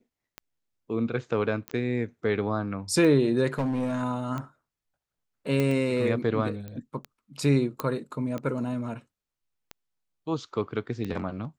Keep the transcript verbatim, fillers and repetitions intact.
Un restaurante peruano, Sí, de comida, de eh, comida de- peruana. po- sí, core- comida peruana de mar. Cusco creo que se llama, ¿no?